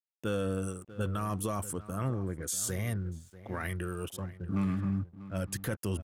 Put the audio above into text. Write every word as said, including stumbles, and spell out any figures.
the the knobs off with, I don't know, like a sand grinder or something, mm-hmm. uh, to cut those